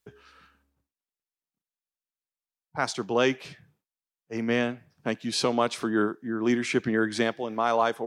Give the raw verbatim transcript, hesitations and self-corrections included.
Pastor Blake, amen. Thank you so much for your, your leadership and your example in my life